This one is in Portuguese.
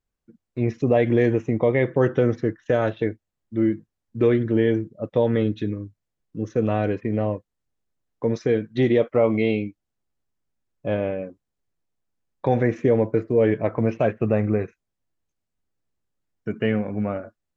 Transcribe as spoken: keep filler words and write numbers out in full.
em estudar inglês, assim, qual que é a importância que você acha do, do inglês atualmente no, no cenário, assim, não? Como você diria para alguém convencer uma pessoa a começar a estudar inglês? Você tem alguma.